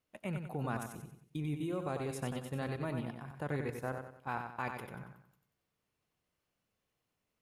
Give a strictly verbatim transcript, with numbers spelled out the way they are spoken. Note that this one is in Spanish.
en Kumasi y vivió varios años en Alemania hasta regresar a Accra.